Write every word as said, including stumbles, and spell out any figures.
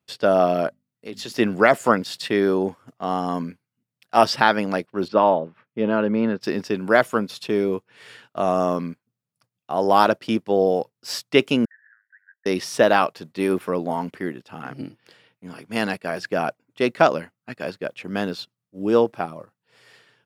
Just, uh, it's just in reference to um, us having like resolve. You know what I mean? It's it's in reference to um, a lot of people sticking they set out to do for a long period of time. Mm-hmm. You're like, man, that guy's got Jay Cutler. That guy's got tremendous willpower.